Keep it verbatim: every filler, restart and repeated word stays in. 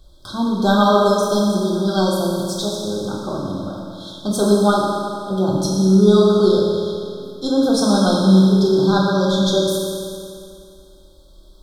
kind of done all of those things and you realize that it's just really not going anywhere. And so we want, again, to be real clear, even for someone like me who didn't have relationships